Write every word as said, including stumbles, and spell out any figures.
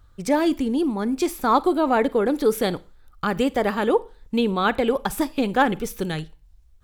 నిజాయితీని మంచి సాకుగా వాడుకోవడం చూశాను. అదే తరహాలో నీ మాటలు అసహ్యంగా అనిపిస్తున్నాయి.